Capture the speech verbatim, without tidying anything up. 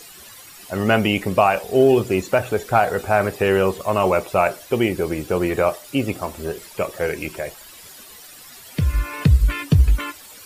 And remember, you can buy all of these specialist kite repair materials on our website, w w w dot easy composites dot co dot u k.